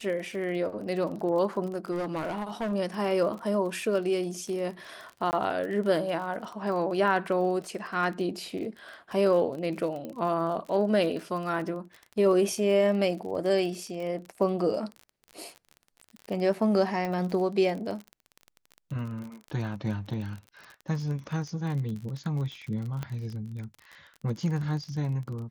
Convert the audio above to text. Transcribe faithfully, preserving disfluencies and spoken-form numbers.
始是有那种国风的歌嘛，然后后面它也有很有涉猎一些，呃，日本呀，然后还有亚洲其他地区，还有那种呃欧美风啊，就也有一些美国的一些风格，感觉风格还蛮多变的。嗯，对呀，对呀，对呀。但是他是在美国上过学吗？还是怎么样？我记得他是在那个